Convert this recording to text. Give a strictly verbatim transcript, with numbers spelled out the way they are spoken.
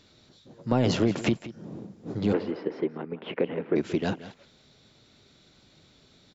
Mine is red feet. Yours is the same. I mean, chicken have red feet, huh?